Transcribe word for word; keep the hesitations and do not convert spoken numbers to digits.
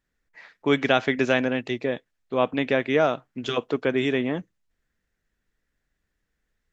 कोई graphic designer है, ठीक है, तो आपने क्या किया, जॉब तो कर ही रही हैं।